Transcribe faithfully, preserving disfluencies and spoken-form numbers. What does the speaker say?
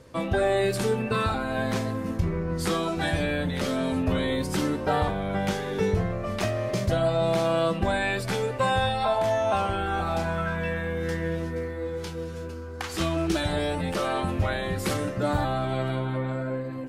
Some ways to die, so many dumb ways to die. Dumb ways to die. So many dumb ways to die.